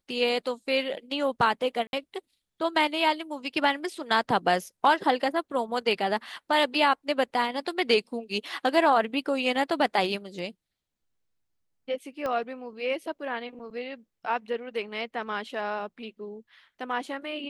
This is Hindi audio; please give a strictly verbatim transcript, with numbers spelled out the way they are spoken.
लगती है तो फिर नहीं हो पाते कनेक्ट। तो मैंने ये वाली मूवी के बारे में सुना था बस, और हल्का सा प्रोमो देखा था। पर अभी आपने बताया ना तो मैं देखूंगी। अगर और भी कोई है ना तो बताइए मुझे। जैसे कि और भी मूवी है, सब पुराने मूवी आप जरूर देखना है, तमाशा, पीकू। तमाशा में ये